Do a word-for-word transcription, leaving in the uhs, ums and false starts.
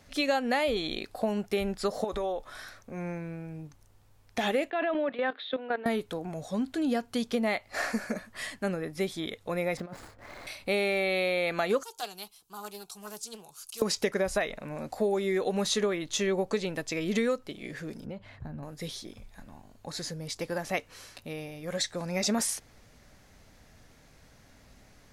気がないコンテンツほど、うーん、誰からもリアクションがないともう本当にやっていけないなのでぜひお願いします。えー、まあよかったらね、周りの友達にも布教してください。あのこういう面白い中国人たちがいるよっていう風にね、あのぜひあのおすすめしてください。えー、よろしくお願いします。